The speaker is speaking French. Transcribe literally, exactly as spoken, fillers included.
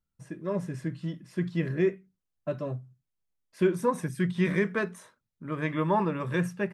C'est- Non, c'est ceux qui, ceux qui ré... Attends. Ce, non, c'est ceux qui répètent le règlement ne le respectent